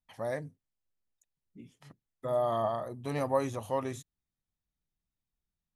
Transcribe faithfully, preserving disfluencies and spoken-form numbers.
فاهم؟ ده الدنيا بايظه خالص.